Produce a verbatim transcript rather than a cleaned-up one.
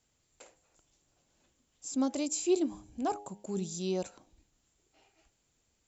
смотреть фильм наркокурьер